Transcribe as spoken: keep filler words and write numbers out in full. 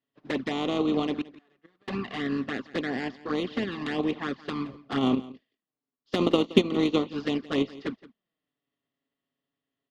the data. We want to be data-driven, and that's been our aspiration. And now we have some um, some of those human resources in place to